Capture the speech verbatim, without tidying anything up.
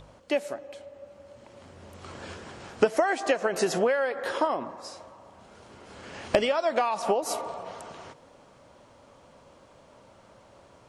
different. The first difference is where it comes. In the other Gospels,